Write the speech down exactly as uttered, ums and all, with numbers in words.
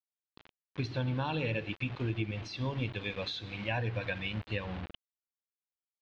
Questo animale era di piccole dimensioni e doveva assomigliare vagamente a un